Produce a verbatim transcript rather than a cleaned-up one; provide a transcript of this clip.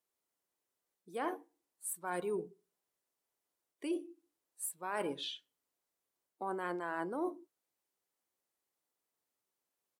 Я сварю. Ты сваришь. Он, она, оно